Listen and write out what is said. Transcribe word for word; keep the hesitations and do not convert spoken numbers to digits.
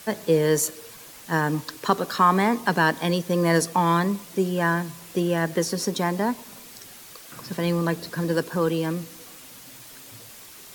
is um, public comment about anything that is on the, uh, the uh, business agenda. So if anyone would like to come to the podium